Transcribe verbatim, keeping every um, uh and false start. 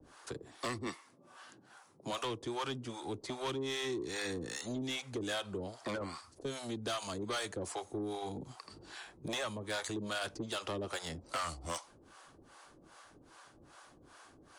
Mado ti wari ju o ti wari nyini gele do fe mi dama ibai ka foko ni amaga klima ti janto la kanye ah